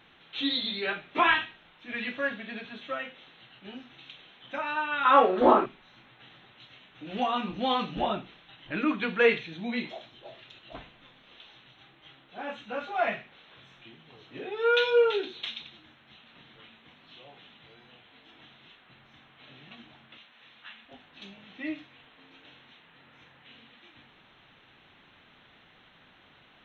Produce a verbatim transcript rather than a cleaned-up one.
Key and bat! See the difference between the two strikes? Hmm? Ta one! One, one, one. And look, the blade is moving. That's that's why. Yes! See?